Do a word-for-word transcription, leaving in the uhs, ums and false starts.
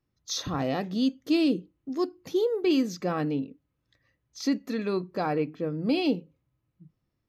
छाया गीत के वो थीम बेस्ड गाने चित्रलोक कार्यक्रम में